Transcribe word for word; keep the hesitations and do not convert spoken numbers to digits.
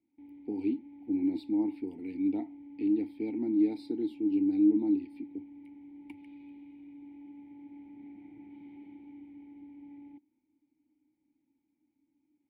Poi, con una smorfia orrenda, egli afferma di essere il suo gemello malefico.